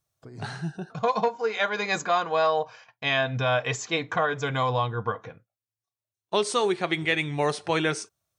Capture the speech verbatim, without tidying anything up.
But yeah. Hopefully everything has gone well and uh, escape cards are no longer broken. Also, we have been getting more spoilers